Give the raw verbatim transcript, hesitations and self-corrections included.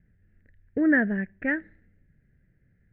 Una vacca